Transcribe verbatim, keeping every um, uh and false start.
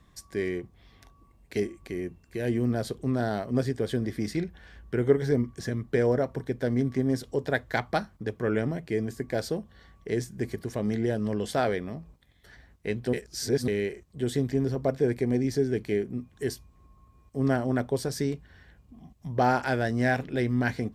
este, que, que, que hay una, una, una situación difícil, pero creo que se, se empeora porque también tienes otra capa de problema, que en este caso es de que tu familia no lo sabe, ¿no? Entonces, eh, yo sí entiendo esa parte de que me dices de que es una, una cosa así va a dañar la imagen